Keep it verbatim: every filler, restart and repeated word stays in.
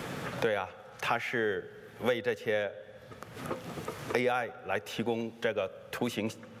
对啊，它是为这些 A I 来提供这个图形